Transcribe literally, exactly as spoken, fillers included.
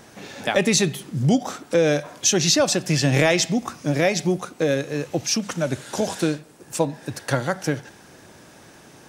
Ja. Het is het boek, uh, zoals je zelf zegt, het is een reisboek. Een reisboek uh, uh, op zoek naar de krochten van het karakter